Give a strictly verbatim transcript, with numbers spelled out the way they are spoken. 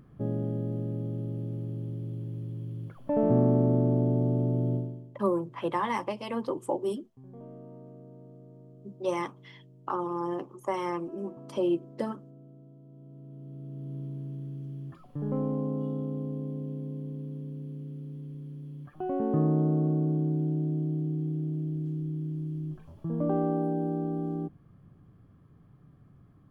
Thường thì đó là cái cái đối tượng phổ biến. Dạ, ờ, và thì tôi